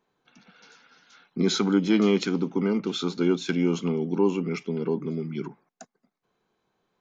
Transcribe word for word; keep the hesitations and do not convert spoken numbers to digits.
Несоблюдение этих документов создает серьезную угрозу международному миру.